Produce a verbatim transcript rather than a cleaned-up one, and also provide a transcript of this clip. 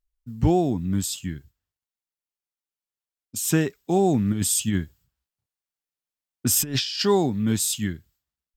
Beau monsieur. C'est haut monsieur. C'est chaud monsieur.